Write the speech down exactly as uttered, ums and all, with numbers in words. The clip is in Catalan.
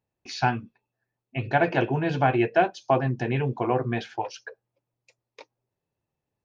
sang, encara que algunes varietats poden tenir un color més fosc.